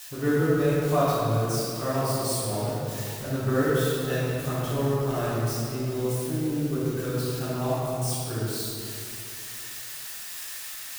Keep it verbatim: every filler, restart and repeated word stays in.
The riverbed cottonwoods are also smaller, and the birch and contour pines mingle freely with the ghost hemlock and spruce.